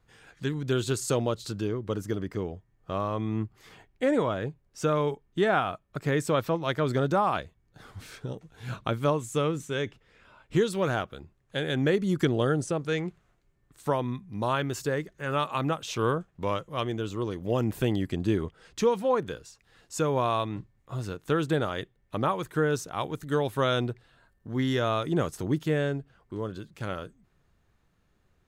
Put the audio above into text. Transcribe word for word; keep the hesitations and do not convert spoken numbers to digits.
there's just so much to do, but it's going to be cool. Um, anyway, so yeah. Okay. So I felt like I was going to die. I felt so sick. Here's what happened. And, and maybe you can learn something from my mistake. And I, I'm not sure, but I mean, there's really one thing you can do to avoid this. So, um, what was it? Thursday night, I'm out with Chris, out with the girlfriend. We, uh, you know, it's the weekend. We wanted to kind of